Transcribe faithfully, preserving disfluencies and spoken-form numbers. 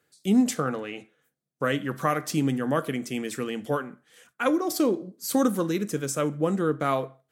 internally, right? Your product team and your marketing team is really important. I would also, sort of related to this, I would wonder about